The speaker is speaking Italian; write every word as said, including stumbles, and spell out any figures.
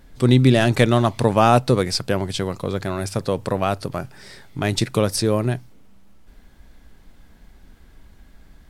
disponibile anche non approvato, perché sappiamo che c'è qualcosa che non è stato approvato ma, ma è in circolazione.